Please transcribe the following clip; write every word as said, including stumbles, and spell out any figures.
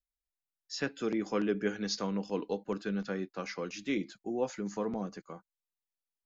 Settur ieħor li bih nistgħu noħolqu opportunitajiet ta' xogħol ġdid huwa fl-informatika.